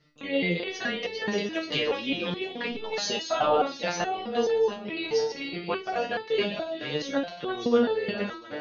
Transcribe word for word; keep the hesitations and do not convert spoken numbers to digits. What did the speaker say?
Eh, esa intención de pero y obvio que no sepa, ya sabiendo que este, voy para adelante, es una actitud muy buena de